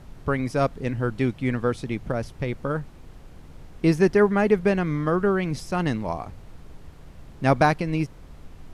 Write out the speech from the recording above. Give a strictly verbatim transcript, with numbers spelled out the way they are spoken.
brings up in her Duke University Press paper is that there might have been a murdering son-in-law. Now, back in these